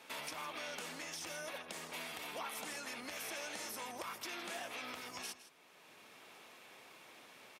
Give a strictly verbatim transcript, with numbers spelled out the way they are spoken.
Common mission. What's really missing is a rockin' revolution.